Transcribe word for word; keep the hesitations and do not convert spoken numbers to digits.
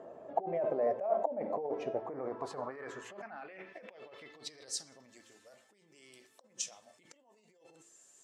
come atleta, come coach per quello che possiamo vedere sul suo canale e poi qualche considerazione come youtuber. Quindi cominciamo. Il primo video